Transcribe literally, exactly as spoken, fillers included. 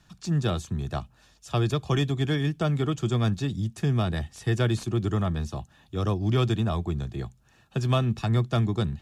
확진자 수입니다. 사회적 거리두기를 일 단계로 조정한 지 이틀 만에 세 자릿수로 늘어나면서 여러 우려들이 나오고 있는데요. 하지만 방역당국은